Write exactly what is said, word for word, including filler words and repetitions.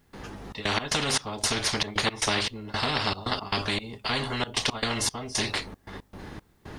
Der Halter des Fahrzeugs mit dem Kennzeichen H H A B hundertdreiundzwanzig